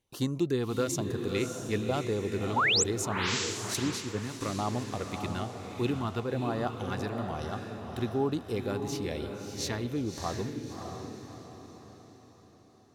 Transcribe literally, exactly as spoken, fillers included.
ഹിന്ദു ദേവതാ സംഘത്തിലെ എല്ലാ ദേവതകളും ഒരേസമയം ശ്രീ ശിവന് പ്രണാമം അർപ്പിക്കുന്ന ഒരു മതപരമായ ആചരണമായ ത്രികോടി ഏകാദശിയായി ശൈവവിഭാഗം